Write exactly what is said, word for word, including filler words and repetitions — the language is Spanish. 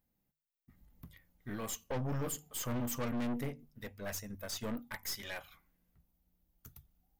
Los óvulos son usualmente de placentación axilar.